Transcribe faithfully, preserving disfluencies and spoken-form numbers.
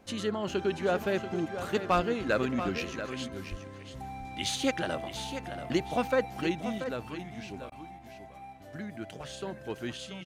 précisément ce que Dieu a fait pour préparer la venue de Jésus-Christ. Des siècles à l'avance, les prophètes prédisent la venue du Sauveur. Plus de trois cents prophéties